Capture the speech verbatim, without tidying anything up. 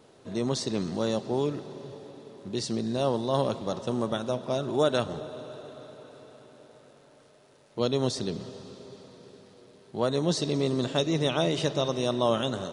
لمسلم ويقول بسم الله والله أكبر، ثم بعده قال وله، ولمسلم ولمسلم من حديث عائشة رضي الله عنها